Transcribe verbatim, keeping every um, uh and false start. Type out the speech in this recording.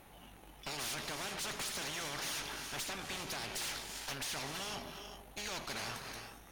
Els acabats exteriors estan pintats en salmó i ocre.